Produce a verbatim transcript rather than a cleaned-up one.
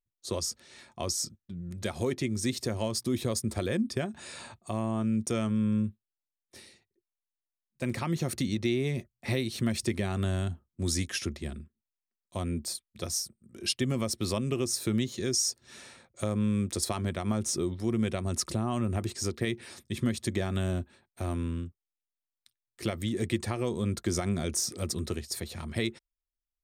so aus, aus der heutigen Sicht heraus durchaus ein Talent, ja. Und ähm, dann kam ich auf die Idee, hey, ich möchte gerne Musik studieren. Und das Stimme was Besonderes für mich ist, ähm, das war mir damals, wurde mir damals klar. Und dann habe ich gesagt, hey, ich möchte gerne ähm, Klavier, Gitarre und Gesang als, als Unterrichtsfächer haben. Hey,